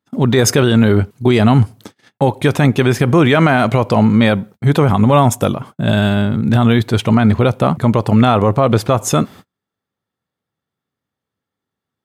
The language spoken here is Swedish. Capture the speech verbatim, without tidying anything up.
Och det ska vi nu gå igenom. Och jag tänker att vi ska börja med att prata om mer, hur tar vi hand om våra anställda. Eh, det handlar ytterst om människor detta. Vi kommer prata om närvaro på arbetsplatsen.